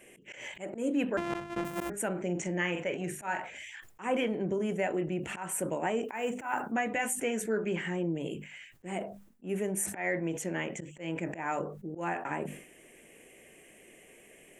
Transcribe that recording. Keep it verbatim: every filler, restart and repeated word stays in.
And maybe something tonight that you thought, I didn't believe that would be possible. I, I thought my best days were behind me. But you've inspired me tonight to think about what I've